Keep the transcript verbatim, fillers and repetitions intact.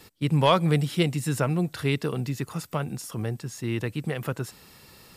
jeden Morgen, wenn ich hier in diese Sammlung trete und diese kostbaren Instrumente sehe, da geht mir einfach das